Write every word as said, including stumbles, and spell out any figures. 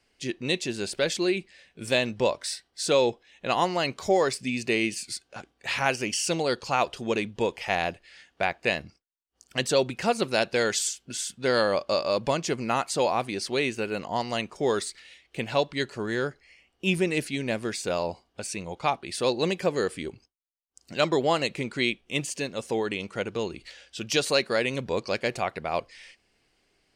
niches especially than books. So an online course these days has a similar clout to what a book had back then. And so because of that, there are, there are a, a bunch of not so obvious ways that an online course can help your career, even if you never sell a single copy. So let me cover a few. Number one, it can create instant authority and credibility. So just like writing a book, like I talked about,